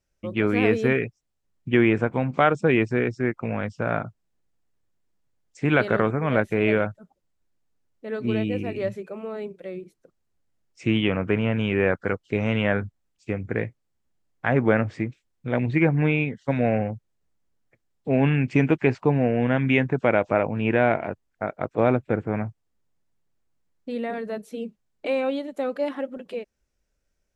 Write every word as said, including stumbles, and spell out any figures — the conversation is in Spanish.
Y yo Nunca vi sabía. ese, yo vi esa comparsa y ese, ese, como esa, sí, la Qué carroza con locura, la que iba. ¿cierto? Qué locura que salió Y así como de imprevisto. sí, yo no tenía ni idea, pero qué genial. Siempre. Ay, bueno, sí. La música es muy como un, siento que es como un ambiente para, para unir a, a, a a todas las personas. Sí, la verdad, sí. Eh, oye, te tengo que dejar porque